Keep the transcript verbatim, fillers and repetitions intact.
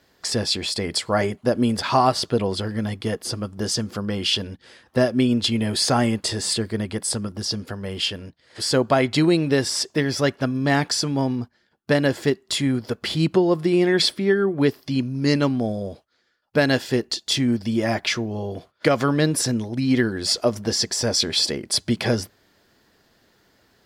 Successor states, right? That means hospitals are going to get some of this information. That means, you know, scientists are going to get some of this information. So by doing this, there's like the maximum benefit to the people of the inner sphere with the minimal benefit to the actual governments and leaders of the successor states, because